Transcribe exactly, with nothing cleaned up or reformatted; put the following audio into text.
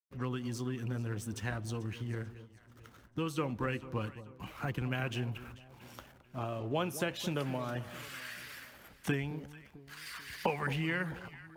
really easily. And then there's the tabs over here. Those don't break, but I can imagine uh, one section of my thing over here